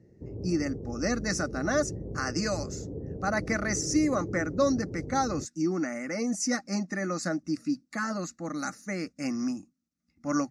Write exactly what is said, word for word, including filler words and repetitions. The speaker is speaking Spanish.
y del poder de Satanás a Dios, para que reciban perdón de pecados y una herencia entre los santificados por la fe en mí. Por lo